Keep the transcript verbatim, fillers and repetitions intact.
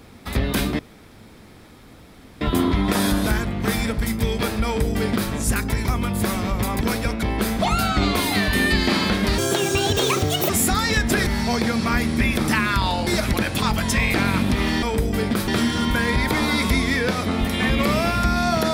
That way the people would know exactly coming from where you're coming. You may be up in society, or you might be down in poverty.